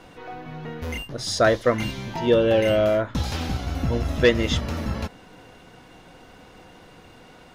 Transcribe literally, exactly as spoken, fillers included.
aside from the other uh, unfinished